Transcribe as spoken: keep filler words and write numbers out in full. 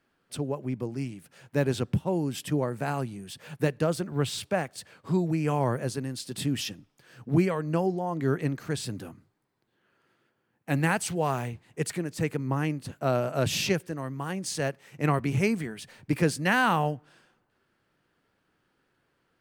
to what we believe, that is opposed to our values, that doesn't respect who we are as an institution. We are no longer in Christendom. And that's why it's going to take a mind, uh, a shift in our mindset and our behaviors. Because now,